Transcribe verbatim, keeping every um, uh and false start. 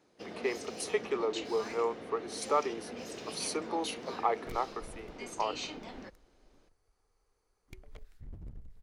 became particularly well known for his studies of symbols and iconography in art.